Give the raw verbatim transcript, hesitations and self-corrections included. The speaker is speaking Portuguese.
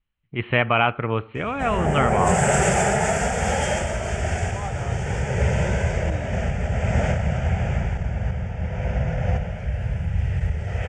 Isso é barato pra você ou é o normal?